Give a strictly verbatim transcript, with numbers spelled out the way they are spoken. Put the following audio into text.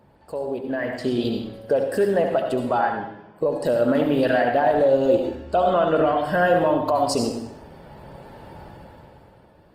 โควิด สิบเก้า เกิดขึ้นในปัจจุบันพวกเธอไม่มีรายได้เลยต้องนอนร้องไห้มองกองสิ่ง